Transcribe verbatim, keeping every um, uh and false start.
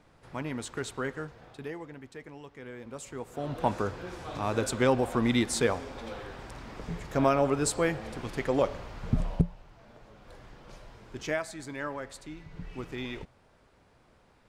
My name is Chris Breaker. Today we're going to be taking a look at an industrial foam pumper uh, that's available for immediate sale. If you come on over this way, we'll take a look. The chassis is an Aero X T with a